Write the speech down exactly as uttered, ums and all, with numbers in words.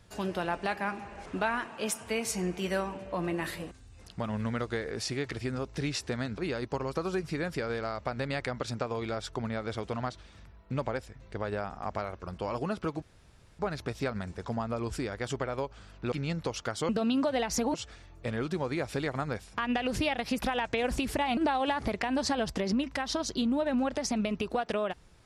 Junto a la placa va este sentido homenaje. Bueno, un número que sigue creciendo tristemente. Y por los datos de incidencia de la pandemia que han presentado hoy las comunidades autónomas, no parece que vaya a parar pronto. Algunas preocupan especialmente, como Andalucía, que ha superado los quinientos casos. Domingo de la segunda. En el último día, Celia Hernández. Andalucía registra la peor cifra en segunda ola, acercándose a los tres mil casos y nueve muertes en veinticuatro horas.